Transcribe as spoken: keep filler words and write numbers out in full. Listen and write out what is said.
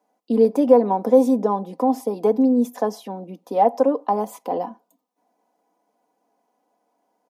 Il est également président du conseil d'administration du Teatro alla Scala.